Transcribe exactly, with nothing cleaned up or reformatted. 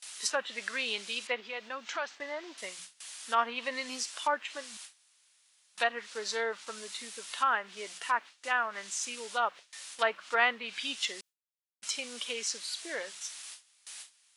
to such a degree, indeed, that he had no trust in anything, not even in his parchment. Better to preserve from the tooth of time, he had packed down and sealed up, like brandy peaches, a tin case of spirits.